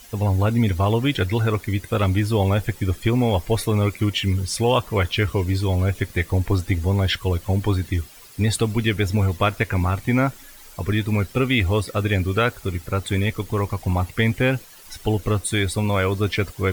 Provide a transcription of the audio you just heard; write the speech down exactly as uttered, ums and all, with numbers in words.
Volám Vladimír Valovič a dlhé roky vytváram vizuálne efekty do filmov a posledné roky učím Slovákov a Čechov vizuálne efekty a kompozitík v online škole Kompozitív. Dnes to bude bez môjho parťaka Martina a bude tu môj prvý host Adrian Dudák, ktorý pracuje niekoľko rokov ako matte painter, spolupracuje so mnou aj od začiatku